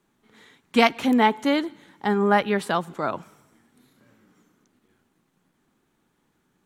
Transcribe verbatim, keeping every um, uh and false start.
Get connected and let yourself grow.